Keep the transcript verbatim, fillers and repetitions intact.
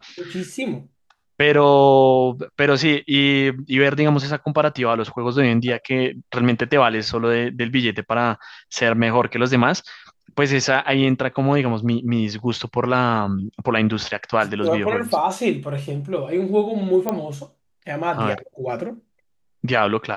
muchísimo. Pero, pero sí, y, y ver, digamos, esa comparativa a los juegos de hoy en día que realmente te vales solo de- del billete para ser mejor que los demás, pues esa, ahí entra como, digamos, mi, mi disgusto por la, por la industria actual de Te los voy a poner videojuegos. fácil, por ejemplo, hay un juego muy famoso, se llama A ver, Diablo cuatro. Diablo,